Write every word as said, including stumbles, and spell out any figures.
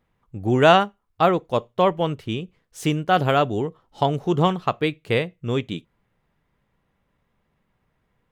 গোড়া আৰু কট্টৰপন্থী চিন্তাধাৰাবোৰ সংশোধন সাপেক্ষে নৈতিক